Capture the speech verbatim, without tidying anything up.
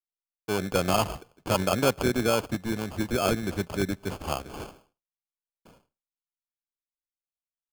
Und danach kam ein anderer Zirkelgeist die Bühne und hielt die eigentliche Predigt des Tages.